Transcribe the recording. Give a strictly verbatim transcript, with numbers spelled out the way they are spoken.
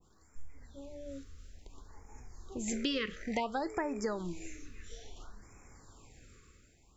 сбер давай пойдем